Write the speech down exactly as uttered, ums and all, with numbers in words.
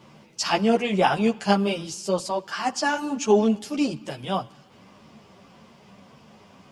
자녀를 양육함에 있어서 가장 좋은 툴이 있다면